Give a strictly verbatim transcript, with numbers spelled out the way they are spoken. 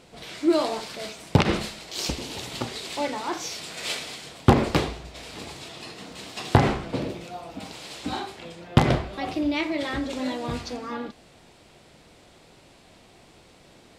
roll like this. Or not. Huh? I can never land it when I want to land.